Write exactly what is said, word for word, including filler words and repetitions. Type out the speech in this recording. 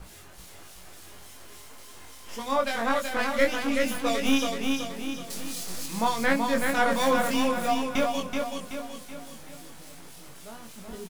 شما در هر سنگری که ایستادی مانند سربازی